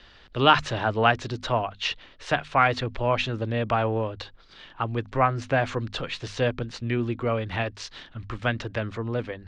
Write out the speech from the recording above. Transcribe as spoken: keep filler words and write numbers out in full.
The latter had lighted a torch, set fire to a portion of the nearby wood, and with brands therefrom touched the serpents' newly growing heads, and prevented them from living.